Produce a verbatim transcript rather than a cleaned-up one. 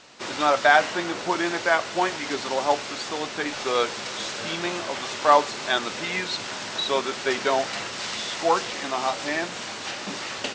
It's not a bad thing to put in at that point because it'll help facilitate the steaming of the sprouts and the peas so that they don't scorch in the hot pan.